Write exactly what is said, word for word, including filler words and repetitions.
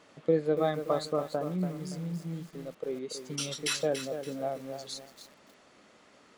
Мы призываем посла Тамима незамедлительно провести неофициальное пленарное заседание.